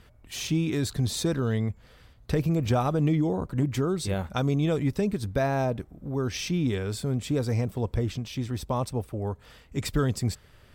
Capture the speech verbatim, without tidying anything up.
she is considering taking a job in New York or New Jersey. Yeah. I mean, you know, you think it's bad where she is, and she has a handful of patients she's responsible for experiencing